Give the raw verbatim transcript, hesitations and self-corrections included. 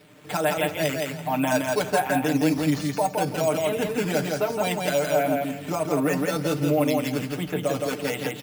Colour F A on uh, Twitter, and then when you spot the dog in the studio somewhere um, throughout the rest of this morning, you can tweet the dog's location.